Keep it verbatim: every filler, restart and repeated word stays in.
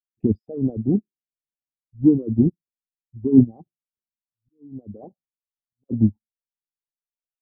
que Sainabou, Dionabou, Zeyna, Zeynaba, Zabou.